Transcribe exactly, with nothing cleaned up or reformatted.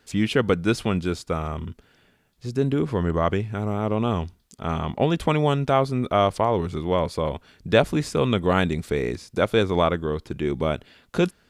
future, but this one just um just didn't do it for me, Bobby. I don't I don't know. Um, only twenty-one thousand uh, followers as well, so definitely still in the grinding phase. Definitely has a lot of growth to do, but could